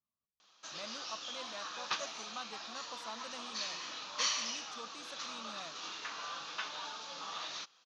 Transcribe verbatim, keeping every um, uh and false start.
ਮੈਨੂੰ ਆਪਣੇ ਲੈਪਟਾਪ 'ਤੇ ਫ਼ਿਲਮਾਂ ਦੇਖਣਾ ਪਸੰਦ ਨਹੀਂ ਹੈ। ਇਹ ਕਿੰਨੀ ਛੋਟੀ ਸਕਰੀਨ ਹੈ।